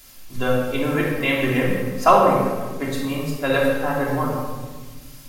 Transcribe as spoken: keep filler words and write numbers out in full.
The Inuit named him "Sauvik", which means "the left-handed one".